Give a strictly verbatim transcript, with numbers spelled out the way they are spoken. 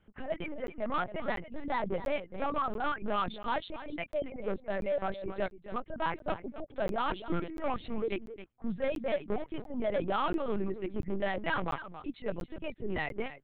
Karadeniz'e temas eden illerde zamanla yağışlar şekillerini göstermeye başlayacak. Batıdaysa ufukta yağış görünmüyor şimdilik. Kuzeyde doğu kesimlere yağıyor önümüzdeki günlerde ama iç ve batı kesimlerde